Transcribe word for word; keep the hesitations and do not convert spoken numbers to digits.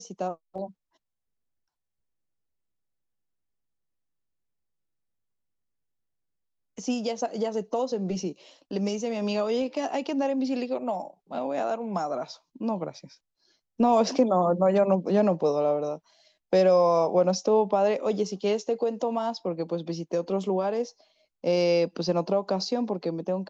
necesitaba. Sí, ya, sa- ya sé, todos en bici. Le me dice mi amiga, oye, ¿hay que, hay que andar en bici? Le digo, no, me voy a dar un madrazo. No, gracias. No, es que no, no, yo no, yo no puedo, la verdad. Pero bueno, estuvo padre. Oye, si quieres te cuento más, porque pues visité otros lugares, eh, pues en otra ocasión, porque me tengo